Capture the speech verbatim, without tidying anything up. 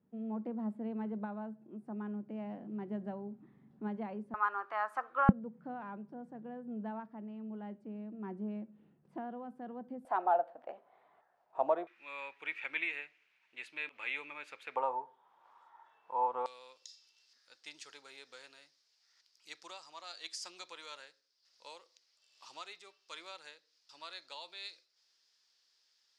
मोठे भासरे माझ्या बाबा समान होते, माझ्या जाऊ माझ्या आई समान होत्या. सगळं दुःख आमचं सगळं दवाखाने मुलाचे माझे सर्व सर्व ते सांभाळत होते. हमारी पूरी फैमिली है जिसमें भाइयों में मैं सबसे बड़ा हूँ और तीन छोटे भाई बहन है. ये पूरा हमारा एक संघ परिवार है और हमारी जो परिवार है हमारे गांव में